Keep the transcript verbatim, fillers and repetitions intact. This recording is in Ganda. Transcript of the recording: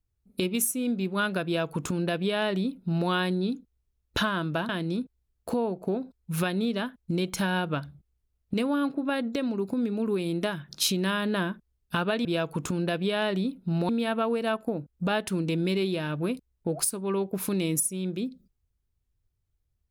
Ebisimbibwa nga bya kutunda byali mmwanyi, ppamba, ani, kooko, vanira ne taaba. Newankubadde mu lukumi mu lwenda kinaana abali bya kutunda byali mmwanyi abawerako baatunda emmere yaabwe okusobola okufuna ensimbi